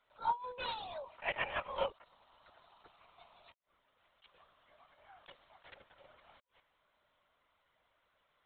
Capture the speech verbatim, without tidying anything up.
And then have a look.